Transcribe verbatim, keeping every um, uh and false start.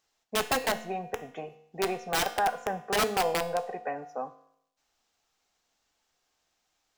Mi petas vin pri ĝi, diris Marta sen plej mallonga pripenso.